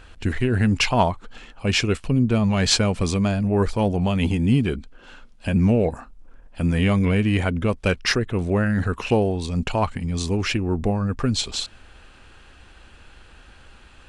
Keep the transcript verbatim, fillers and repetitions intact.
To hear him talk, I should have put him down myself as a man worth all the money he needed, and more. And the young lady had got that trick of wearing her clothes and talking as though she were born a princess.